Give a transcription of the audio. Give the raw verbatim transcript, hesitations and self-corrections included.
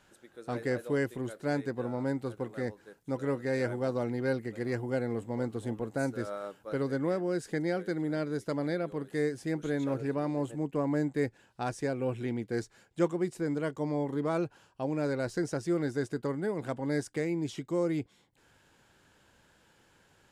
aunque fue frustrante por momentos porque no creo que haya jugado al nivel que quería jugar en los momentos importantes. Pero de nuevo es genial terminar de esta manera porque siempre nos llevamos mutuamente hacia los límites. Djokovic tendrá como rival a una de las sensaciones de este torneo, el japonés Kei Nishikori.